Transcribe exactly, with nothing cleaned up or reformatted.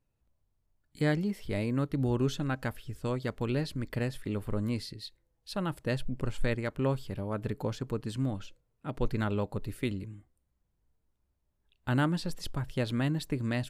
Η αλήθεια είναι ότι μπορούσα να καυχηθώ για πολλές μικρές φιλοφρονήσεις, σαν αυτές που προσφέρει απλόχερα ο αντρικός υποτισμός από την αλόκοτη φίλη μου. Ανάμεσα στις παθιασμένες στιγμές